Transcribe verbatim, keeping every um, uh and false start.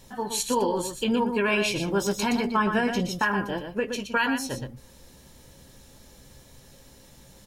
Store's inauguration was attended by Virgin's founder, Richard Branson.